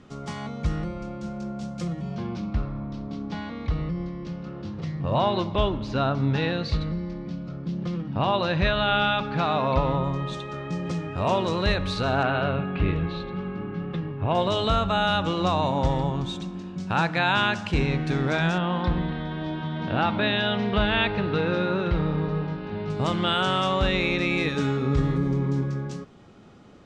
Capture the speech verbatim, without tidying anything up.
All the boats I've missed, all the hell I've caused, all the lips I've kissed, all the love I've lost. I got kicked around, I've been black and blue on my way to you.